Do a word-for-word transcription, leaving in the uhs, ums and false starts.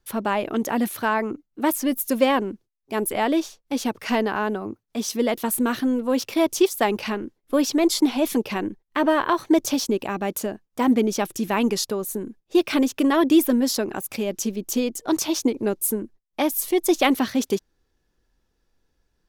vorbei und alle fragen, was willst du werden? Ganz ehrlich, ich habe keine Ahnung. Ich will etwas machen, wo ich kreativ sein kann, wo ich Menschen helfen kann, aber auch mit Technik arbeite. Dann bin ich auf Divine gestoßen. Hier kann ich genau diese Mischung aus Kreativität und Technik nutzen. Es fühlt sich einfach richtig